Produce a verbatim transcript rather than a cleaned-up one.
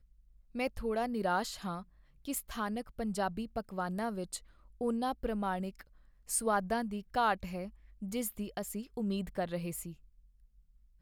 ਮੈਂ ਥੋੜ੍ਹਾ ਨਿਰਾਸ਼ ਹਾਂ ਕੀ ਸਥਾਨਕ ਪੰਜਾਬੀ ਪਕਵਾਨਾਂ ਵਿੱਚ ਉਨ੍ਹਾਂ ਪ੍ਰਮਾਣਿਕ ਸੁਆਦਾਂ ਦੀ ਘਾਟ ਹੈ ਜਿਸ ਦੀ ਅਸੀਂ ਉਮੀਦ ਕਰ ਰਹੇ ਸੀ।